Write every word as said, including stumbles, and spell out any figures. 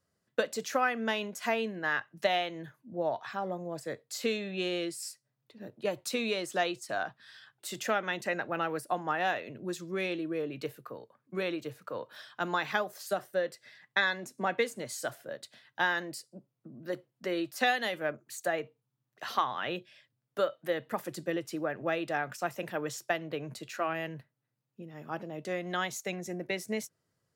But to try and maintain that, then what? How long was it? Two years. Yeah, two years later, to try and maintain that when I was on my own was really, really difficult, really difficult. And my health suffered and my business suffered. And the the turnover stayed high, but the profitability went way down because I think I was spending to try and, you know, I don't know, doing nice things in the business.